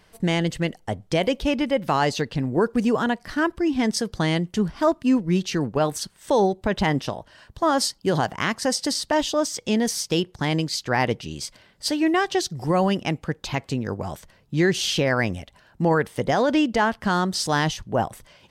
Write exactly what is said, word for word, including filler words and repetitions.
Management, a dedicated advisor can work with you on a comprehensive plan to help you reach your wealth's full potential. Plus, you'll have access to specialists in estate planning strategies. So you're not just growing and protecting your wealth, you're sharing it. More at fidelity.com slash wealth.